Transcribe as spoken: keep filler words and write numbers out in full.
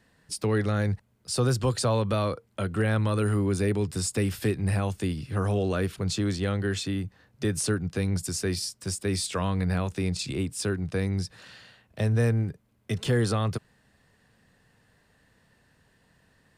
storyline. So this book's all about a grandmother who was able to stay fit and healthy her whole life. When she was younger, she did certain things to stay, to stay strong and healthy, and she ate certain things. And then it carries on to